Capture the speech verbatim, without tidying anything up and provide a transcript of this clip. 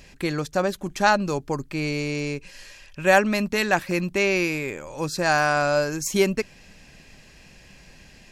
que lo estaba escuchando, porque realmente la gente, o sea, siente